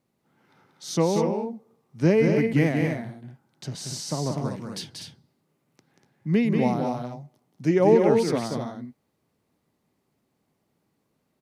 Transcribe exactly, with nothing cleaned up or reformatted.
So they began to celebrate. Meanwhile, the older son